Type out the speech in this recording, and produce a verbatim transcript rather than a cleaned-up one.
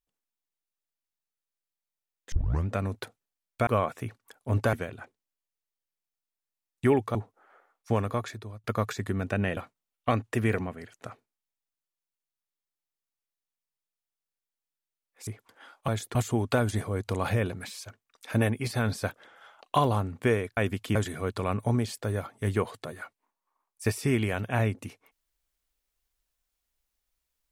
Antanut Pagathi on tävellä. Julkaisu vuonna kaksituhattakaksikymmentäneljä. Antti Virmavirta. Aisto asuu täysihoitola Helmessä. Hänen isänsä Alan V. Päivikki täysihoitolan omistaja ja johtaja. Cecilian äiti